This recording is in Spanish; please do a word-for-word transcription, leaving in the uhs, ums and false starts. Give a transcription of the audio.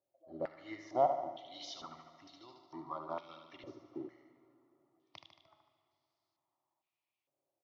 La pieza utiliza un estilo de balada triste.